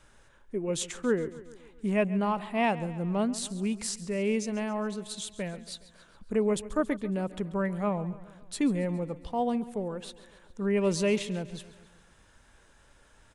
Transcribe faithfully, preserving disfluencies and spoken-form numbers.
It was true. He had not had the months, weeks, days, and hours of suspense, but it was perfect enough to bring home to him with appalling force the realization of his